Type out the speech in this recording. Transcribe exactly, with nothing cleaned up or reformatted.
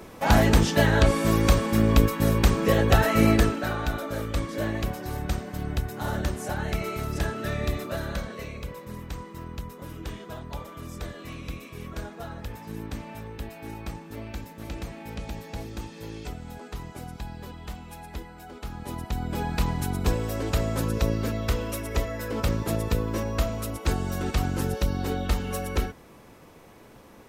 Ein Stern, der deinen Namen trägt, alle Zeiten überlebt und über unsere Liebe wacht.